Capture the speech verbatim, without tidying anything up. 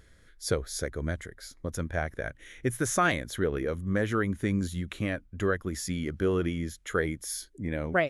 So, psychometrics. Let's unpack that. It's the science, really, of measuring things you can't directly see, abilities, traits, you know, right.